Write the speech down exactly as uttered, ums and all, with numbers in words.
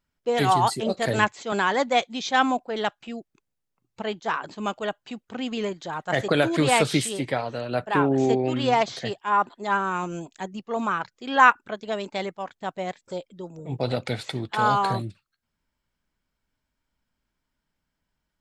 però è Agency, ok. internazionale ed è, diciamo, quella più pregiata, insomma, quella più privilegiata. È Se quella tu più riesci, sofisticata, la brava, se tu più... riesci Ok, a, a- a diplomarti là, praticamente hai le porte aperte un po' dovunque. dappertutto, Ah, ok.